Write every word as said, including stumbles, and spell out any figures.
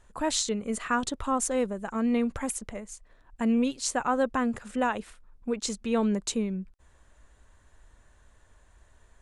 The question is how to pass over the unknown precipice and reach the other bank of life, which is beyond the tomb.